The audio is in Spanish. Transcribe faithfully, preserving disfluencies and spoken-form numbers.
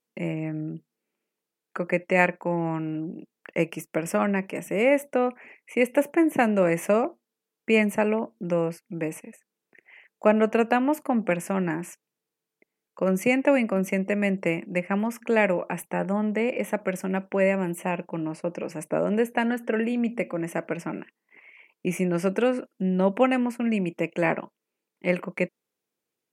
eh, coquetear con X persona que hace esto. Si estás pensando eso, piénsalo dos veces. Cuando tratamos con personas, consciente o inconscientemente, dejamos claro hasta dónde esa persona puede avanzar con nosotros, hasta dónde está nuestro límite con esa persona. Y si nosotros no ponemos un límite claro, el coqueteo